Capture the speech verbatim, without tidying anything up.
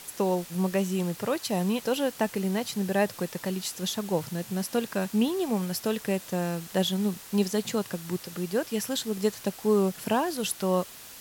стол в магазин и прочее, они тоже так или иначе набирают какое-то количество шагов. Но это настолько минимум, настолько это даже ну, не в зачет как будто бы идет. Я слышала где-то такую фразу, что